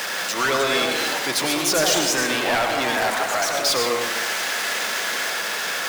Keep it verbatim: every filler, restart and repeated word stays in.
really between sessions and even after practice. So